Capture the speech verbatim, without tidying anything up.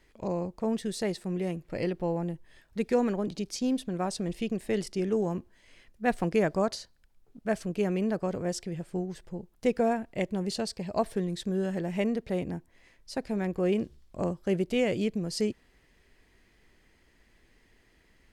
og kognitiv sagsformulering på alle borgerne. Og det gjorde man rundt i de teams, man var, så man fik en fælles dialog om, hvad fungerer godt, hvad fungerer mindre godt, og hvad skal vi have fokus på. Det gør, at når vi så skal have opfølgningsmøder eller handleplaner, så kan man gå ind og revidere i dem og se,